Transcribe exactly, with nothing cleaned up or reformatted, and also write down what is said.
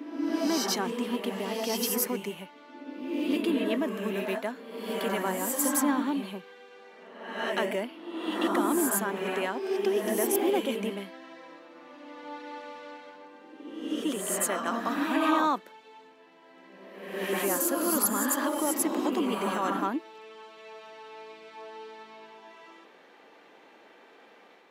मैं जानती हूँ कि प्यार क्या चीज होती है, लेकिन ये मत भूलो बेटा कि रिवायात सबसे अहम है। अगर एक आम इंसान होते आप तो एक लफ्ज भी न कहती मैं, लेकिन सरदार औरहान हैं आप। रियासत और उस्मान साहब को आपसे बहुत उम्मीदें हैं औरहान।